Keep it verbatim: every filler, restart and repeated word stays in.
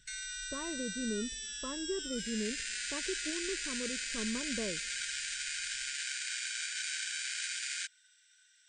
তার regiment, Punjab regiment, তাকে পূর্ণ সামরিক সম্মান দেয়।